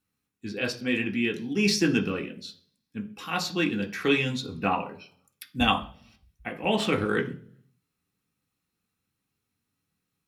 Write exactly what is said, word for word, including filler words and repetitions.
is estimated to be at least in the billions and possibly in the trillions of dollars. Now, I've also heard